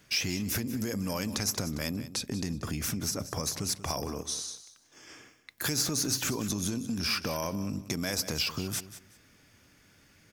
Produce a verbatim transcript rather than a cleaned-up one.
Geschehen finden wir im Neuen Testament in den Briefen des Apostels Paulus. Christus ist für unsere Sünden gestorben, gemäß der Schrift.